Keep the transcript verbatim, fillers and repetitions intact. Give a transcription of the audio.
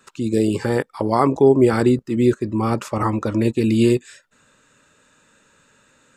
की गई हैं। अवाम को मियारी तिबी खिदमात फराहम करने के लिए